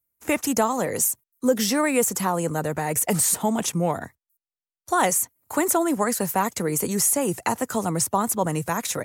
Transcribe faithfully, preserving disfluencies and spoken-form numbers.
fifty dollars, luxurious Italian leather bags, and so much more. Plus, Quince only works with factories that use safe, ethical, and responsible manufacturing.